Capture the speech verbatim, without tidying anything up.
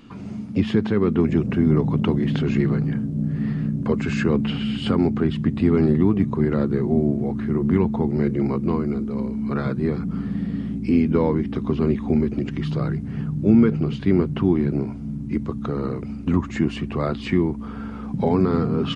I sve treba da uđe u tu igru oko tog istraživanja. Počeši od samo preispitivanja ljudi koji rade u okviru bilo kog medijuma, od novina do radija i do ovih takozvanih umetničkih stvari. Umetnost ima tu jednu ipak drugčiju situaciju. Ona